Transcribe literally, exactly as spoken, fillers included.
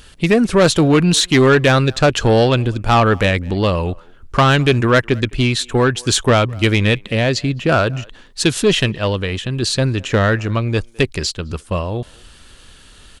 He then thrust a wooden skewer down the touch hole into the powder bag below, primed and directed the piece towards the scrub, giving it, as he judged, sufficient elevation to send the charge among the thickest of the foe.